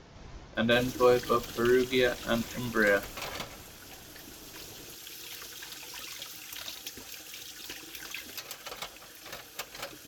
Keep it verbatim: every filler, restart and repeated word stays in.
and then enjoy both Perugia and Umbria.